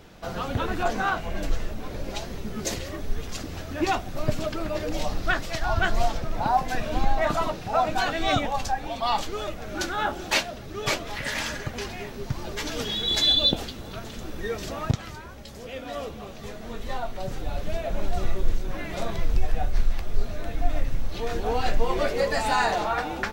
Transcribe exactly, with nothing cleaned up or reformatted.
Boa, boa, gostei dessa área.